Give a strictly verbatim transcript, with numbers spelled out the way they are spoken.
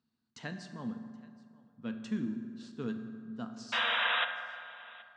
Tense moment. The two stood thus.